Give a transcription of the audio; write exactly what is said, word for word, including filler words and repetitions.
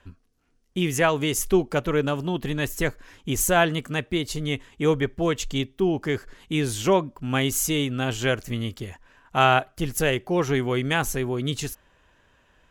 И взял весь тук, который на внутренностях, и сальник на печени, и обе почки, и тук их, и сжег Моисей на жертвеннике. А тельца и кожу его, и мясо его, и нечистоты